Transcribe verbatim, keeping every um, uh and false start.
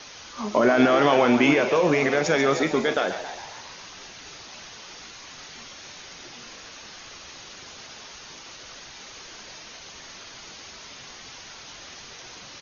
Hola Norma, buen día. Todo bien, gracias a Dios. ¿Y tú qué tal?